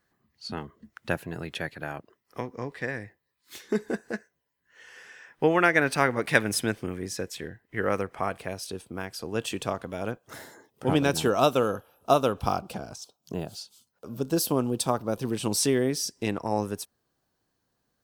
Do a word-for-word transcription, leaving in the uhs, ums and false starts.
So definitely check it out. Oh, okay. Well, we're not going to talk about Kevin Smith movies. That's your, your other podcast, if Max will let you talk about it. I mean, that's not. your other other podcast. Yes. But this one, we talk about the original series in all of its